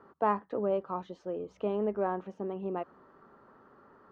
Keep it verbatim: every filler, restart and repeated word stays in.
backed away cautiously, scanning the ground for something he might